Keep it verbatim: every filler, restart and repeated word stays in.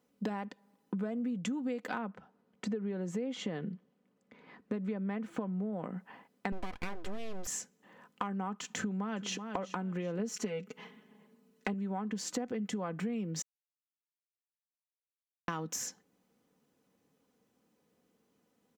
that when we do wake up to the realization that we are meant for more and that our dreams are not too much, too much or unrealistic, and we want to step into our dreams, doubts.